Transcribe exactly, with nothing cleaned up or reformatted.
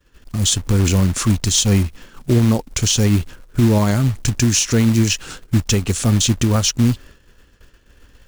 I suppose I'm free to say, or not to say, who I am to two strangers who take a fancy to ask me.